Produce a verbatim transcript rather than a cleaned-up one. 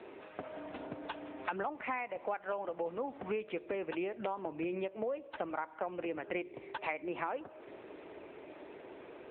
អំឡុងខែដែលគាត់រងរបួសនោះវាជាពេលវេលាដ៏មមាញឹកមួយសម្រាប់ក្រុមរៀលម៉ាឌ្រីតហេតុនេះហើយ